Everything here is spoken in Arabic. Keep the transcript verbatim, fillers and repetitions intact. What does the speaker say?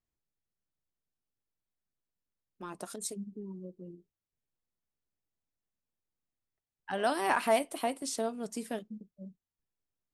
ما اعتقدش ان انتي موجودين. الله، حياة حياة الشباب لطيفة جدا.